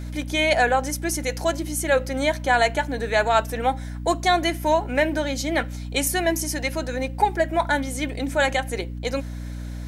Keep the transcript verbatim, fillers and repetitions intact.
Euh, l'Ordis Plus était trop difficile à obtenir car la carte ne devait avoir absolument aucun défaut, même d'origine, et ce même si ce défaut devenait complètement invisible une fois la carte scellée. Et donc